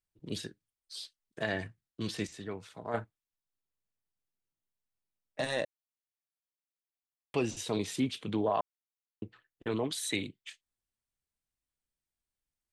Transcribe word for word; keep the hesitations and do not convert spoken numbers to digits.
Não sei, é, não sei se você já ouviu falar. É, posição em si, tipo, do álbum, eu não sei.